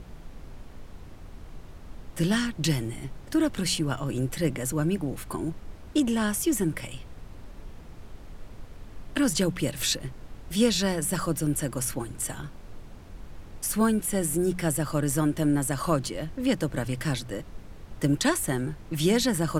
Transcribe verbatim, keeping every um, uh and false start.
Dla Jenny, która prosiła o intrygę z łamigłówką, i dla Susan Kay. Rozdział pierwszy. Wieże zachodzącego słońca. Słońce znika za horyzontem na zachodzie, wie to prawie każdy. Tymczasem wieże zachodzącego